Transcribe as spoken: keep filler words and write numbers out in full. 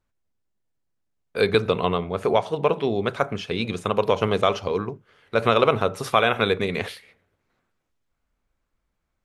جدا انا موافق، واعتقد برضو مدحت مش هيجي، بس انا برضو عشان ما يزعلش هقول له، لكن غالبا هتصف علينا احنا الاثنين يعني.